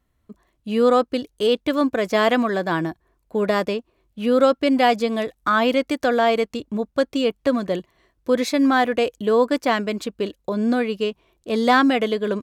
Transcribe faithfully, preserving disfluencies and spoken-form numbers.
യൂറോപ്പിൽ ഏറ്റവും പ്രചാരമുള്ളതാണ്, കൂടാതെ യൂറോപ്യൻ രാജ്യങ്ങൾ ആയിരത്തിതൊള്ളായിരത്തിമുപ്പത്തിയെട്ട് മുതൽ പുരുഷന്മാരുടെ ലോക ചാമ്പ്യൻഷിപ്പിൽ ഒന്നൊഴികെ എല്ലാ മെഡലുകളും